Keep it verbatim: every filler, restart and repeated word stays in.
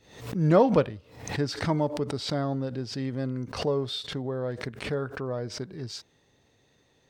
Nobody has come up with a sound that is even close to where I could characterize it as